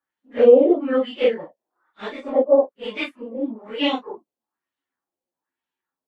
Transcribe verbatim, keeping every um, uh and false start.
Blade ഉപയോഗിക്കരുത്. അത് ചിലപ്പോ എന്റെ സ്കിന്നിൽ മുറിയാക്കും.